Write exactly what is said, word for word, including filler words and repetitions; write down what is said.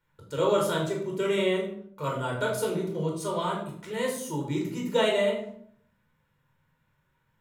सतरा वर्सांचे पुतणयेन कर्नाटक संगीत महोत्सवांत इतलें सोबीत गीत गायलें.